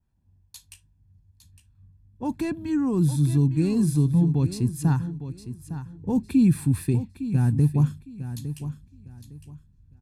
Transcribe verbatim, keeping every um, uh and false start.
Oke mmiri ozuzo ga-ezo n'ụbọchị taa. Oke ifufe ga-adịkwa.